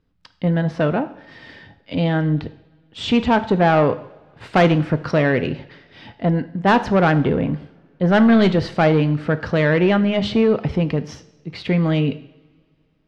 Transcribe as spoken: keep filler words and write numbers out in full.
in Minnesota, and she talked about fighting for clarity. And that's what I'm doing, is I'm really just fighting for clarity on the issue. I think it's extremely